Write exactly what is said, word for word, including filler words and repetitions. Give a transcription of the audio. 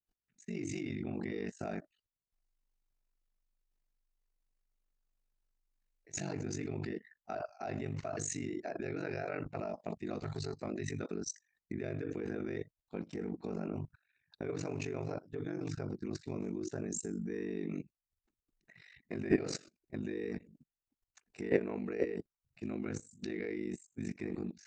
Sí, sí, como que exacto, exacto, sí, como que a- alguien, pa- sí, de algo se agarran para partir a otras cosas totalmente distintas, pero es, literalmente puede ser de cualquier cosa, ¿no? A mí me gusta mucho, digamos, a- yo creo que los capítulos que más me gustan es el de, el de Dios, el de que un hombre, que un hombre llega y dice que encont-